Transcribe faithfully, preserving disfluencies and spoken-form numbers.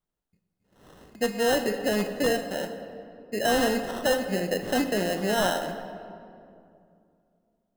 The boy becomes surface. The owner is certain that something is wrong.